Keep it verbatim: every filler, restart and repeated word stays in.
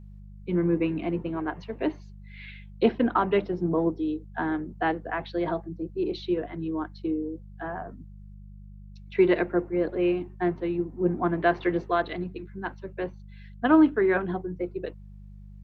in removing anything on that surface. If an object is moldy, um, that is actually a health and safety issue, and you want to um, treat it appropriately. And so you wouldn't want to dust or dislodge anything from that surface, not only for your own health and safety, but